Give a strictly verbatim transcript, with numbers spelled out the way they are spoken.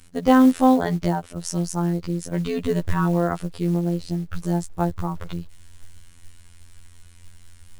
The downfall and death of societies are due to the power of accumulation possessed by property.